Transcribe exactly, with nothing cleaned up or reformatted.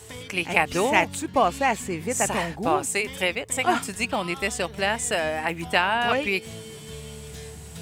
Les cadeaux. Ça a-tu passé assez vite à ton goût? Ça a passé très vite. C'est quand ah. tu dis qu'on était sur place euh, à huit heures, oui. puis